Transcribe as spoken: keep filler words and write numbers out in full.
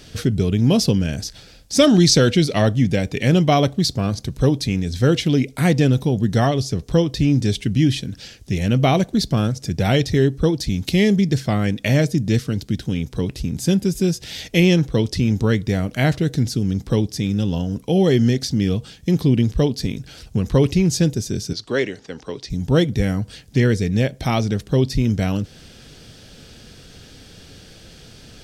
for building muscle mass. Some researchers argue that the anabolic response to protein is virtually identical regardless of protein distribution. The anabolic response to dietary protein can be defined as the difference between protein synthesis and protein breakdown after consuming protein alone or a mixed meal including protein. When protein synthesis is greater than protein breakdown, there is a net positive protein balance.